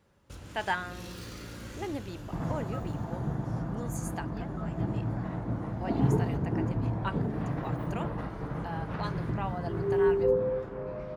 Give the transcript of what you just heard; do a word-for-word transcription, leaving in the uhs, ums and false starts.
Ta-dan! La mia bimba o il mio bimbo non si staccano mai da me. Vogliono stare attaccati a me acca ventiquattro. Eh, quando provo ad allontanarmi